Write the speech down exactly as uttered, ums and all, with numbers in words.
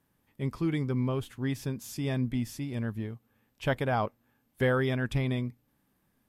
including the most recent C N B C interview. Check it out. Very entertaining.